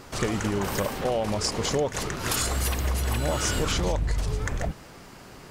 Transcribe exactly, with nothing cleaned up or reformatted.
Ke idióta. Ó, maszkosok. Maszkosok.